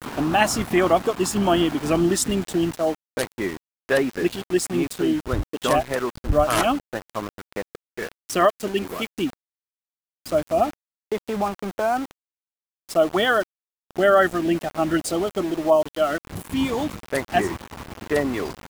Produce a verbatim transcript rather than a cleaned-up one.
A massive field. I've got this in my ear because I'm listening to Intel. Thank you. David, listening to the John chat right now. So we're up to link fifty so far. fifty-one confirmed. So we're at, we're over link one hundred, so we've got a little while to go. Field. Thank you. Daniel,